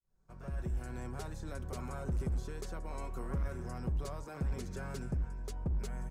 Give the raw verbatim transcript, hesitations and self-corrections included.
Her name Holly, she like to pop Molly, kicking shit, chopper on karate, round of applause, that nigga's Johnny.